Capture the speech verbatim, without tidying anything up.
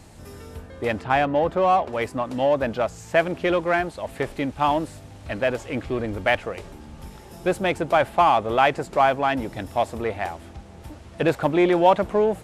The entire motor weighs not more than just seven kilograms or fifteen pounds, and that is including the battery. This makes it by far the lightest driveline you can possibly have. It is completely waterproof